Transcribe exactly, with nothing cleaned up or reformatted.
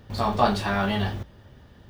ซ้อมตอนเช้าเนี่ยนะ